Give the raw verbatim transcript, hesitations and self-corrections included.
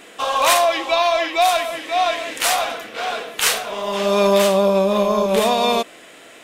Vay vay vay vay vay.